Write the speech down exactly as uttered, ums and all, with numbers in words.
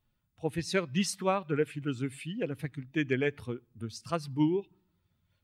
professeur d'histoire de la philosophie à la faculté des lettres de Strasbourg,